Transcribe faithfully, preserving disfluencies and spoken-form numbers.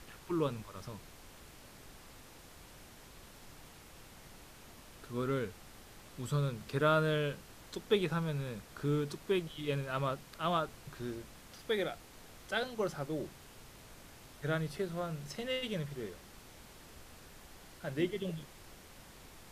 백 불로 하는 거라서 그거를 우선은 계란을 뚝배기 사면은 그 뚝배기에는 아마 아마 그 뚝배기를 작은 걸 사도 계란이 최소한 세네 개는 필요해요. 한 네 개 정도